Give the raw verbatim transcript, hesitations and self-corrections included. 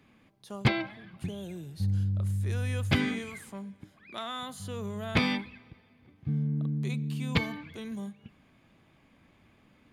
Cause I feel your fever from miles around. I'll pick you up in my